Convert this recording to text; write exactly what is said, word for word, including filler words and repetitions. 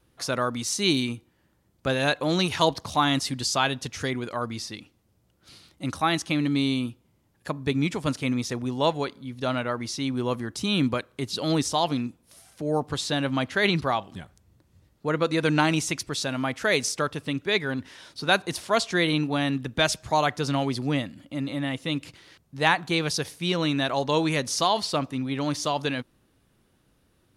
at R B C, but that only helped clients who decided to trade with R B C. And clients came to me, a couple big mutual funds came to me and said, we love what you've done at R B C, we love your team, but it's only solving four percent of my trading problem. Yeah. What about the other ninety-six percent of my trades? Start to think bigger. And so that it's frustrating when the best product doesn't always win. And and I think that gave us a feeling that although we had solved something, we'd only solved it in a